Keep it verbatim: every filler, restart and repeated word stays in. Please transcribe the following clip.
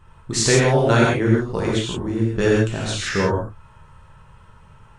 We stayed all night near the place where we had bid cast ashore.